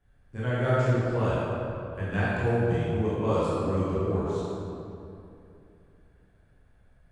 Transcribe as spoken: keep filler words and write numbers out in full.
Then I got to the club, and that told me who it was who rode the horse.